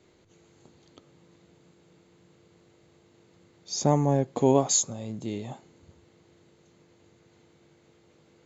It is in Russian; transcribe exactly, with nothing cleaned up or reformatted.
самая классная идея